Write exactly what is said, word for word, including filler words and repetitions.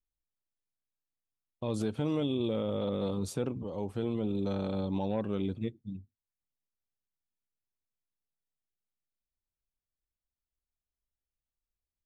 اه زي فيلم السرب او فيلم الممر الاثنين.